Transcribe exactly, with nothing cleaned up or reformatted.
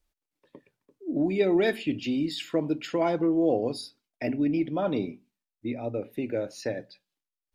"We are refugees from the tribal wars and we need money," the other figure said.